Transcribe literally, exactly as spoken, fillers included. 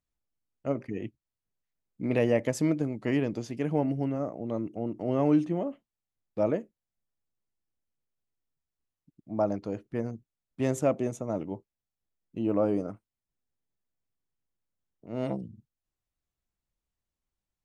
Ok. Mira, ya casi me tengo que ir, entonces si quieres jugamos una, una, un- una última, ¿dale? Vale, entonces piensa, piensa, piensa en algo y yo lo adivino. Mm,